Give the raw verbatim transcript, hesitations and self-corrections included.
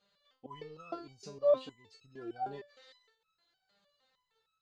oyunda insanı daha çok etkiliyor. Yani